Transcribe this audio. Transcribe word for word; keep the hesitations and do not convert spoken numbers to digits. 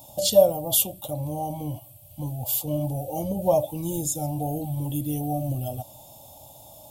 Abakyala abasukka mu omu mu bufumbo omu bw'akunyiiza ng'owummulira ew'omulala.